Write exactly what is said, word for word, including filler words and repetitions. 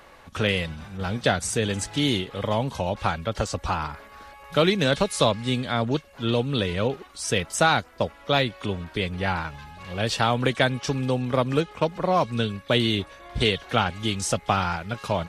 ยูเครนหลังจากเซเลนสกี้ร้องขอผ่านรัฐสภาเกาหลีเหนือทดสอบยิงอาวุธล้มเหลวเศษซากตกใกล้กรุงเปียงยางและชาวอเมริกันชุมนุมรำลึกครบรอบหนึ่งปีเหตุกราดยิงสปานคร